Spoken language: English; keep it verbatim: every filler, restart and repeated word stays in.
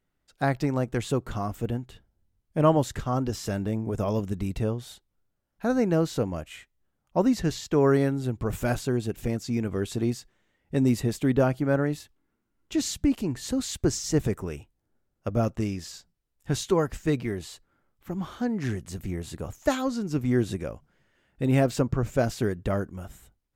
acting like they're so confident and almost condescending with all of the details? How do they know so much? All these historians and professors at fancy universities in these history documentaries, just speaking so specifically about these historic figures from hundreds of years ago, thousands of years ago. And you have some professor at Dartmouth